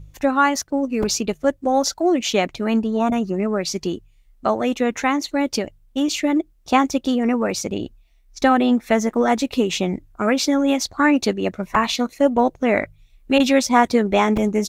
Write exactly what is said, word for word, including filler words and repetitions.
After high school, he received a football scholarship to Indiana University, but later transferred to Eastern Kentucky University, studying physical education. Originally aspiring to be a professional football player, Majors had to abandon this